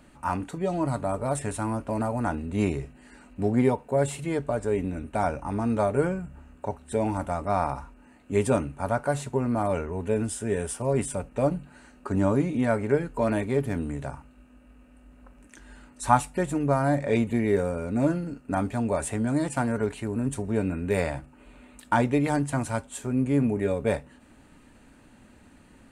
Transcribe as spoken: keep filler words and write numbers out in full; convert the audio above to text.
암투병을 하다가 세상을 떠나고 난 뒤 무기력과 시리에 빠져 있는 딸 아만다를 걱정하다가 예전 바닷가 시골 마을 로덴스에서 있었던 그녀의 이야기를 꺼내게 됩니다. 사십 대 중반의 에이드리언은 남편과 세 명의 자녀를 키우는 주부였는데 아이들이 한창 사춘기 무렵에